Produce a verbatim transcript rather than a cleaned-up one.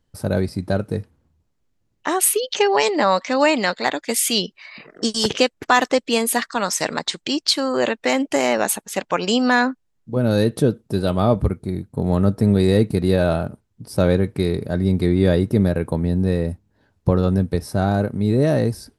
pasar a visitarte. Ah, sí, qué bueno, qué bueno, claro que sí. ¿Y qué parte piensas conocer? ¿Machu Picchu de repente? ¿Vas a pasear por Lima? Bueno, de hecho te llamaba porque como no tengo idea y quería saber que alguien que vive ahí que me recomiende por dónde empezar. Mi idea es